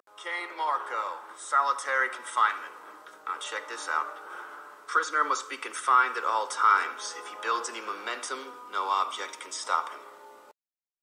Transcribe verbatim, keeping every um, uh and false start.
Cain Marko, solitary confinement. Now check this out. Prisoner must be confined at all times. If he builds any momentum, no object can stop him.